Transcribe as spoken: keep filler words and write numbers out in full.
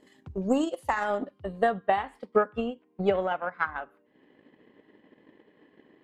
we found the best brookie you'll ever have.